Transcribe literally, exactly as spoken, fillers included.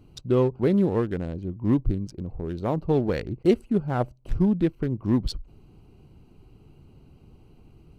Though when you organize your groupings in a horizontal way, if you have two different groups